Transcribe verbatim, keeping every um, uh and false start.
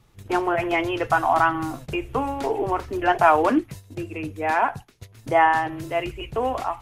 yang mulai nyanyi depan orang itu umur sembilan tahun di gereja. Dan dari situ